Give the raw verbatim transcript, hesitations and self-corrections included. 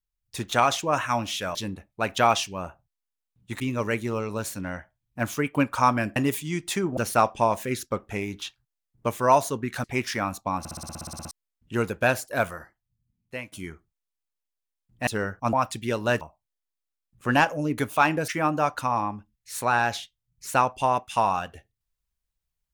To Joshua Hounshell, legend like Joshua, you being a regular listener and frequent comment, and if you too want the Southpaw Facebook page, but for also become Patreon sponsors, you're the best ever. Thank you. Enter on Want to Be a Legend. For not only you can find us patreon dot com slash Southpaw Pod.